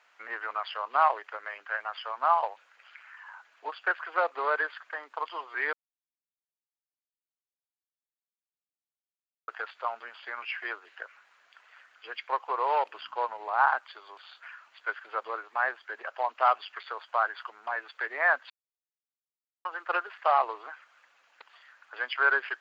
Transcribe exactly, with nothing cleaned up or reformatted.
nível nacional e também internacional, os pesquisadores que têm produzido a questão do ensino de física. A gente procurou, buscou no Lattes os, os pesquisadores mais apontados por seus pares como mais experientes, vamos entrevistá-los, né? A gente verificou